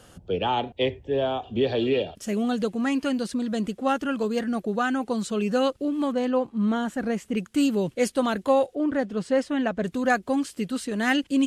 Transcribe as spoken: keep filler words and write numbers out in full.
superar esta vieja idea. Según el documento, en dos mil veinticuatro el gobierno cubano consolidó un modelo más restrictivo. Esto marcó un retroceso en la apertura constitucional